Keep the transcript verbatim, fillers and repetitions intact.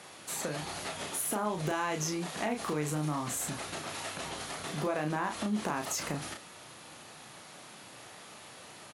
Saudade é coisa nossa. Guaraná Antártica.